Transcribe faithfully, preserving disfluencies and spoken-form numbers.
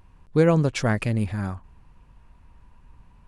We're on the track anyhow.